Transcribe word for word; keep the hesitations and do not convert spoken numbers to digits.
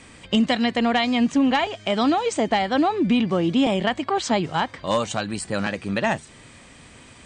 Interneten orain entzungai, edonoiz eta edonon Bilbo Hiria Irratiko saioak. Os albiste onarekin beraz.